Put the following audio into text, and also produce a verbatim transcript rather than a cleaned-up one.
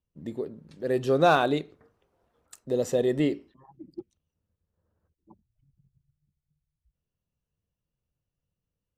di regionali della Serie D.